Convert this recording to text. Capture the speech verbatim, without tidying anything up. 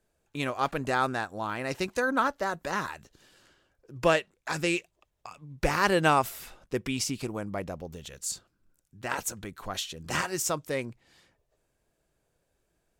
you know, up and down that line. I think they're not that bad, but are they bad enough that B C could win by double digits? That's a big question. That is something